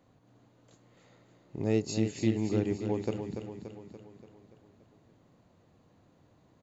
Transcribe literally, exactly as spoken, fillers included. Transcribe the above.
найти фильм гарри поттер